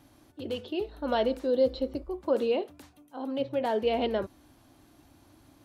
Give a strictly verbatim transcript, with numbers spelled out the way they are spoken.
ये देखिए हमारी प्यूरी अच्छे से कुक हो रही है। अब हमने इसमें डाल दिया है नमक।